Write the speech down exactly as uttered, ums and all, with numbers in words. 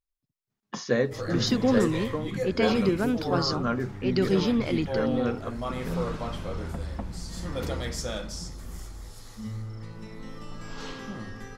Le second nommé est âgé de vingt-trois ans et d'origine lettonne.